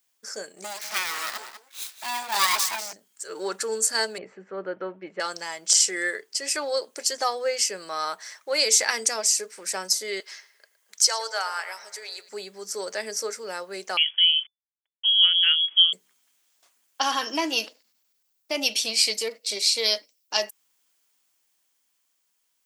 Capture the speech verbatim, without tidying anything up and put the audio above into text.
很厉害啊！哎，我还是我中餐每次做的都比较难吃，就是我不知道为什么，我也是按照食谱上去教的，然后就是一步一步做，但是做出来味道啊，那你那你平时就只是呃